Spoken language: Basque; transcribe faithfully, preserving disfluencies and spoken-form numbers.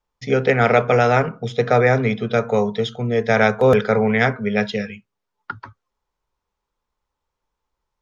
Zioten arrapaladan ustekabean deitutako hauteskundeetarako elkarguneak bilatzeari.